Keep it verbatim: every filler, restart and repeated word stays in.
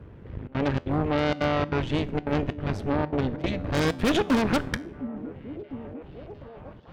أنا اليوم جيت من عند الأسماء من البيت فجأة الحق